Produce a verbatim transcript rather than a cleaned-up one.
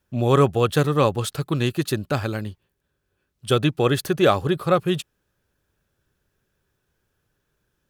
ମୋର ବଜାରର ଅବସ୍ଥାକୁ ନେଇକି ଚିନ୍ତା ହେଲାଣି । ଯଦି ପରିସ୍ଥିତି ଆହୁରି ଖରାପ ହେଇଯି